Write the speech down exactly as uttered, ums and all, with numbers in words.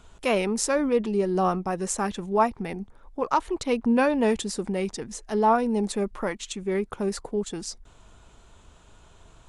Game, so readily alarmed by the sight of white men, will often take no notice of natives, allowing them to approach to very close quarters.